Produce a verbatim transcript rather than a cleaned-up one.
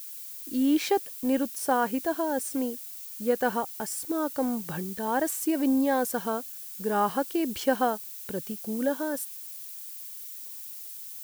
ईषत् निरुत्साहितः अस्मि यतः अस्माकं भण्डारस्य विन्यासः ग्राहकेभ्यः प्रतिकूलः अस्ति।